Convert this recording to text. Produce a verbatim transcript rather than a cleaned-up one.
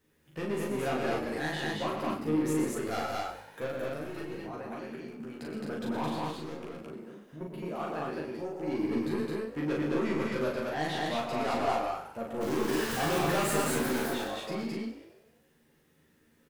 Tennis வீராங்கனை Aashi pardon தேர்வு செய்யப்பட்டார். மற்றும் முக்கிய ஆட்டங்களில் கோப்பையை வென்று பின்னர் ஓய்வு பெற்றவர் ஆஷி பார்டன் ஆவார். தற்போது